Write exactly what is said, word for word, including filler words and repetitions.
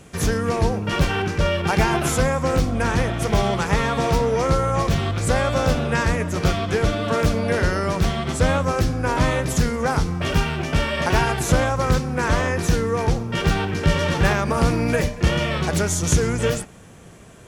I got seven nights, I'm gonna have a world. Seven nights of a different girl. Seven nights to rock. I got seven nights to roll. Now Monday, I touched Susie's